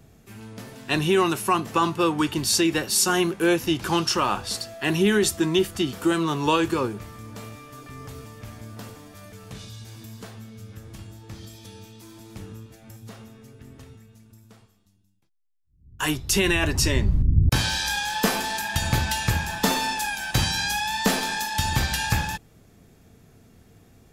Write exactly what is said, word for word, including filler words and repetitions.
And here on the front bumper we can see that same earthy contrast. And here is the nifty Gremlin logo. A ten out of ten.